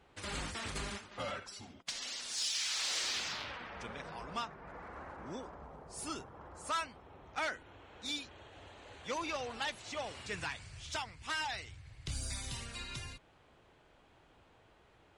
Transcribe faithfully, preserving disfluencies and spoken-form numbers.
Axel， 准备好了吗？五、四、三、二、一，悠悠 Live Show 现在上拍。